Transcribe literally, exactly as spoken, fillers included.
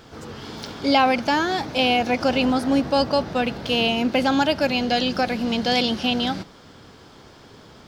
La verdad, eh, recorrimos muy poco porque empezamos recorriendo el corregimiento del Ingenio.